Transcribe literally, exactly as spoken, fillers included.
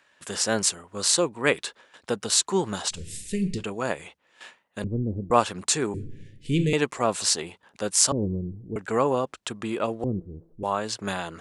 This answer was so great that the schoolmaster fainted away, and when they had brought him to, he made a prophecy that Solomon would grow up to be a wondrous wise man.